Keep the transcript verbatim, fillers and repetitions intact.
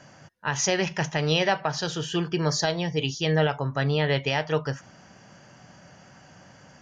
Aceves Castañeda pasó sus últimos años dirigiendo la compañía de teatro que fundó.